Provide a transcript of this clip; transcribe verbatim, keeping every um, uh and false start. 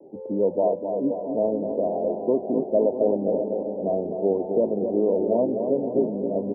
P O Box eight nine five, Berkeley, California, nine four seven zero one, send